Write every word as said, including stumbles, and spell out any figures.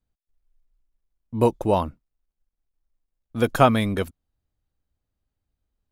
Book one. The Coming of